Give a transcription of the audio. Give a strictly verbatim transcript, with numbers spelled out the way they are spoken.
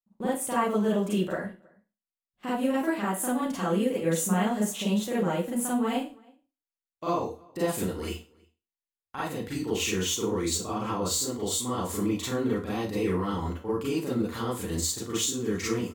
Let's dive a little deeper. Have you ever had someone tell you that your smile has changed their life in some way? Oh, definitely. I've had people share stories about how a simple smile from me turned their bad day around or gave them the confidence to pursue their dream.